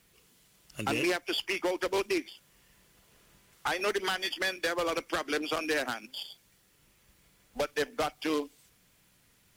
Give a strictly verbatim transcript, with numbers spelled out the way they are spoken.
And, and we have to speak out about this. I know the management, they have a lot of problems on their hands, but they've got to